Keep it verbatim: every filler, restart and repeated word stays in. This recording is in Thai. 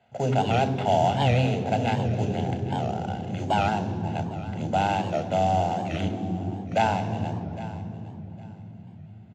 คุณสามารถขอให้พนักงานของคุณเนี่ยอยู่บ้านนะครับอยู่บ้านแล้วก็ได้นะครับ